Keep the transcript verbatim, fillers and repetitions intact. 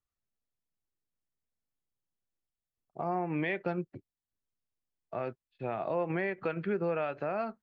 आ, मैं कन अच्छा, ओ मैं कंफ्यूज हो रहा था